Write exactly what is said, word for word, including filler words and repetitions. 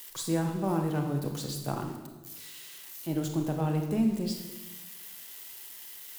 vaalirahoituksestaan. Eduskuntavaalitentissä